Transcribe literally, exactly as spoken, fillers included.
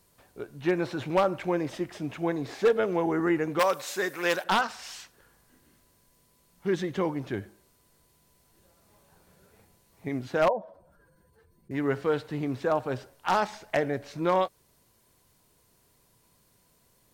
Genesis one, twenty-six and twenty-seven, where we read, and God said, let us, who's he talking to? Himself. He refers to himself as us, and it's not